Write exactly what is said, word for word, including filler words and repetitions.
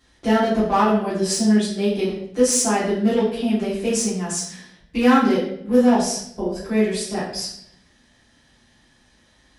Down at the bottom were the sinners naked. This side, the middle, came they facing us. Beyond it, with us, both greater steps.